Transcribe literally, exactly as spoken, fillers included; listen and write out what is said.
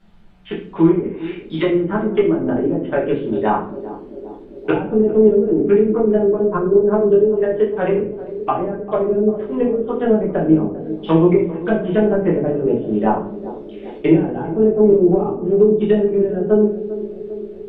십구 일 이젠 함께 만나기가 찾겠습니다. 라슨 대통령은 블링컨 장관 방문 하루 전에 지자체 차례 마약 관련 특례를 소장하겠다며 전국의 국가 비상사태를 발동했습니다. 이날 라슨 대통령과 공동 기자회견에 나선